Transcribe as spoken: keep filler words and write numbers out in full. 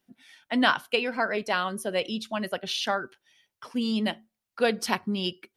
enough. Get your heart rate down so that each one is like a sharp, clean, good technique